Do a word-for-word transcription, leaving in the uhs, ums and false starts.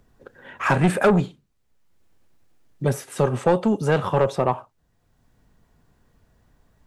حريف قوي، بس تصرفاته زي الخرا بصراحة.